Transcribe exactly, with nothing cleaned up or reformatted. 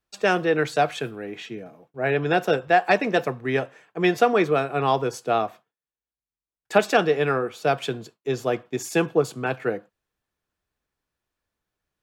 touchdown to interception ratio, right? I mean, that's a that I think that's a real. I mean, in some ways, when on all this stuff, touchdown to interceptions is like the simplest metric